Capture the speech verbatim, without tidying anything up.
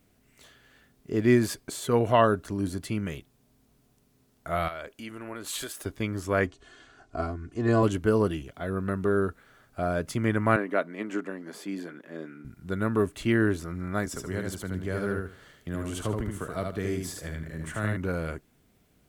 It is so hard to lose a teammate. Uh, even when it's just to things like um, ineligibility. I remember uh, a teammate of mine had gotten injured during the season, and the number of tears and the nights that we had to spend together, you know, just hoping for updates and, and trying to